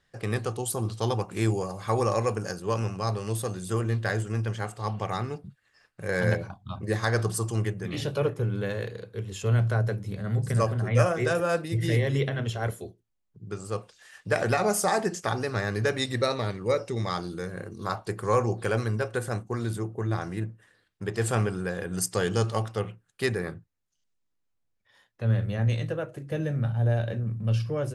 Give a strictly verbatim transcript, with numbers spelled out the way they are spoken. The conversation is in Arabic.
ان انت توصل لطلبك ايه، واحاول اقرب الاذواق من بعض ونوصل للذوق اللي انت عايزه اللي انت مش عارف تعبر عنه. عندك آه، حق آه. دي حاجه تبسطهم جدا دي يعني. شطاره ال- الشغلانه بتاعتك دي. انا ممكن اكون بالظبط، عايز ده ده بيت بقى في بيجي خيالي انا بي مش عارفه. بالظبط. ده لا، بس عادي تتعلمها يعني، ده بيجي بقى مع الوقت ومع ال... مع التكرار والكلام من ده، بتفهم كل ذوق كل عميل، بتفهم ال... الستايلات اكتر كده يعني. تمام، يعني انت بقى بتتكلم على المشروع